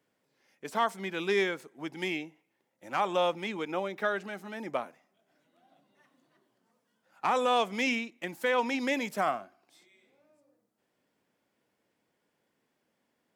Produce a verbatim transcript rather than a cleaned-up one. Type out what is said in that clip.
It's hard for me to live with me, and I love me with no encouragement from anybody. I love me and fail me many times.